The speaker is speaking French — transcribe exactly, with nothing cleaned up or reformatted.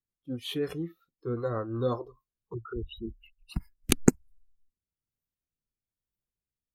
du shérif donna un ordre au greffier.